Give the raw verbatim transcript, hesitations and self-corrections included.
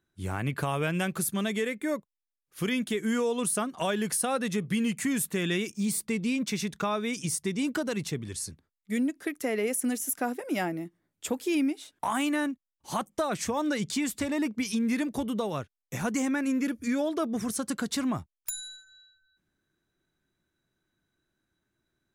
Yani kahvenden kısmına gerek yok. Frink'e üye olursan aylık sadece bin iki yüz T L'ye istediğin çeşit kahveyi istediğin kadar içebilirsin. Günlük kırk T L'ye sınırsız kahve mi yani? Çok iyiymiş. Aynen. Hatta şu anda iki yüz T L'lik bir indirim kodu da var. E hadi hemen indirip üye ol da bu fırsatı kaçırma.